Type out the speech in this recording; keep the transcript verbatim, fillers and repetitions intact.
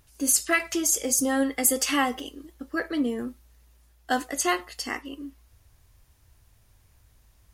This practice is known as a tagging, a portmanteau of attack tagging.